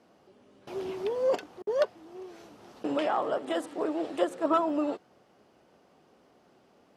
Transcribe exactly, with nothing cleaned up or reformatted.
We all love Jessica. We want Jessica home. We want